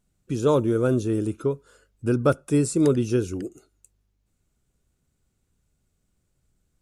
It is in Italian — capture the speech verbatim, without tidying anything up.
Episodio evangelico del battesimo di Gesù.